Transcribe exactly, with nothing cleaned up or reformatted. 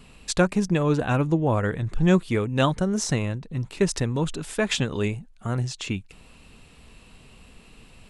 stuck his nose out of the water, and Pinocchio knelt on the sand and kissed him most affectionately on his cheek.